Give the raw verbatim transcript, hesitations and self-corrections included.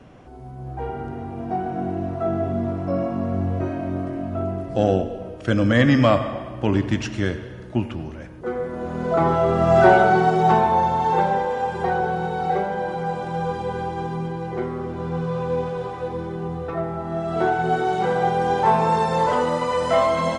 O fenomenima političke kulture.